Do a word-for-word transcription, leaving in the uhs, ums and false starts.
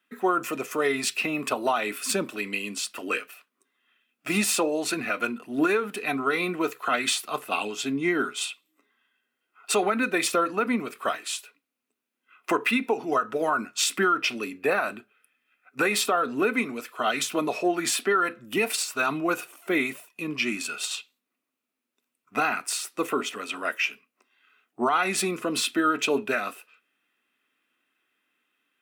The Greek word for the phrase came to life simply means to live. These souls in heaven lived and reigned with Christ a thousand years. So when did they start living with Christ? For people who are born spiritually dead, they start living with Christ when the Holy Spirit gifts them with faith in Jesus. That's the first resurrection, rising from spiritual death